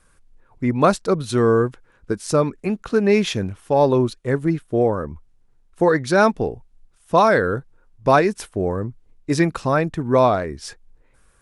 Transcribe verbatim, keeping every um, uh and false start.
we must observe that some inclination follows every form. For example, fire, by its form, is inclined to rise,